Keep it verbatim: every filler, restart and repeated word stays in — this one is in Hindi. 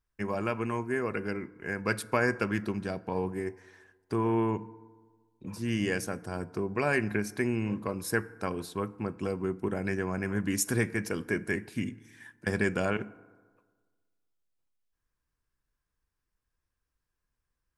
निवाला बनोगे, और अगर बच पाए तभी तुम जा पाओगे। तो जी ऐसा था। तो बड़ा इंटरेस्टिंग कॉन्सेप्ट था उस वक्त, मतलब पुराने जमाने में भी इस तरह के चलते थे कि पहरेदार।